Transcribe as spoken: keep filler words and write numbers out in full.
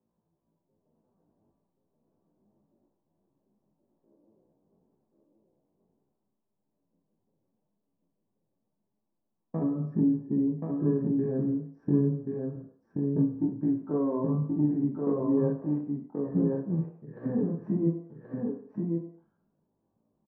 Sí, sí, sí, bien, sí, bien, sí, el típico, típico, día típico, día, sí, sí,